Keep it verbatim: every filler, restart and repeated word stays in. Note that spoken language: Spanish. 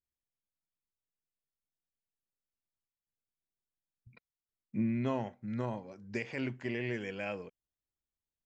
No, no, deja el ukelele de lado.